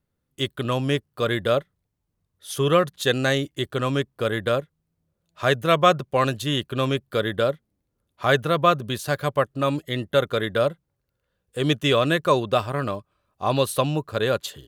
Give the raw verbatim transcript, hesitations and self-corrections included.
Economic corridor, Surat Chennai economic corridor, Hyderabad Panaji economic corridor, Hyderabad Visakhapatnam inter corridor, ଏମିତି ଅନେକ ଉଦାହରଣ ଆମ ସମ୍ମୁଖରେ ଅଛି ।